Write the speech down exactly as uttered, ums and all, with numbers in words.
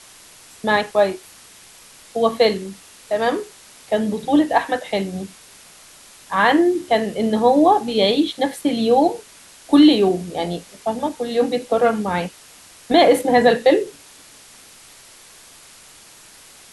اسمعي كويس. هو فيلم، تمام، كان بطولة أحمد حلمي، عن كان إن هو بيعيش نفس اليوم كل يوم، يعني فاهمة، كل يوم بيتكرر معاه. ما اسم هذا الفيلم؟